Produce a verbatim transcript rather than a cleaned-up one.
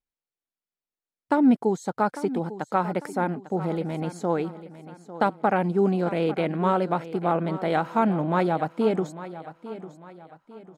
Tammikuussa kaksituhattakahdeksan puhelimeni soi. Tapparan junioreiden maalivahtivalmentaja Hannu Majava tiedusteli